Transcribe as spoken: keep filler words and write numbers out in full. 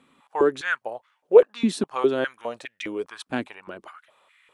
For example, what do you suppose I am going to do with this packet in my pocket?